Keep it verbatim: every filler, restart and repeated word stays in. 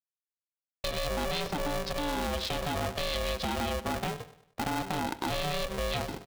సంబంధించి విషయం కాబట్టి చాలా ఇంపార్టెంట్. తర్వాత ఐఐపిఎఫ్